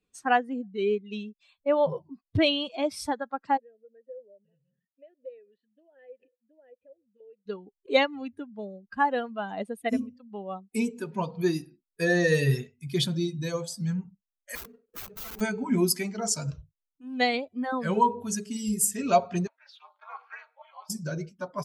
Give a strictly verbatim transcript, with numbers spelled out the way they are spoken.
as frases dele. Eu, Pen é chata pra caramba, mas eu amo. Meu Deus, Dwight, Dwight é um doido. E é muito bom. Caramba, essa série e, é muito boa. Então, pronto, vê. É, em questão de The Office mesmo, é vergonhoso, que é engraçado. Né? Não. É uma coisa que, sei lá, prende a pessoa pela vergonhosidade que tá passando.